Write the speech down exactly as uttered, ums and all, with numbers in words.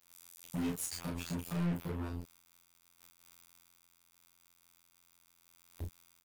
Jetzt hab ich den Fall gewonnen.